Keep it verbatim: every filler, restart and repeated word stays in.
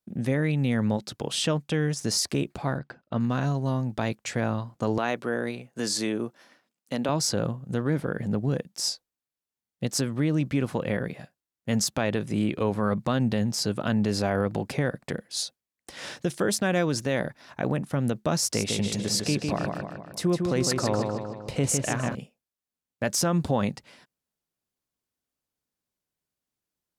Very near multiple shelters, the skate park, a mile-long bike trail, the library, the zoo, and also the river in the woods. It's a really beautiful area, in spite of the overabundance of undesirable characters. The first night I was there, I went from the bus station, station to the skate park, park to a to place, place called, called Piss, Piss Alley. Alley. At some point,